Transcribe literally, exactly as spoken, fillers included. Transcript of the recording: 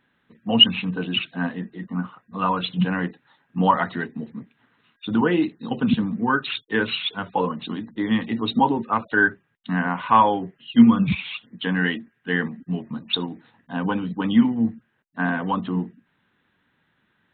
motion synthesis, uh, it, it can allow us to generate more accurate movement. So the way OpenSim works is uh, following. So it, it was modeled after uh, how humans generate their movement. So uh, when when you uh, want to